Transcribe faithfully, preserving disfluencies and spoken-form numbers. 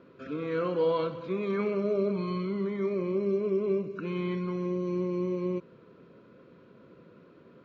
هم يوقنون